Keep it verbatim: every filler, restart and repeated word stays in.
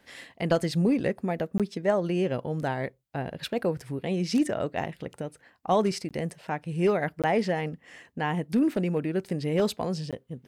En dat is moeilijk, maar dat moet je wel leren om daar uh, gesprek over te voeren. En je ziet ook eigenlijk dat al die studenten vaak heel erg blij zijn na het doen van die module. Dat vinden ze heel spannend. Ze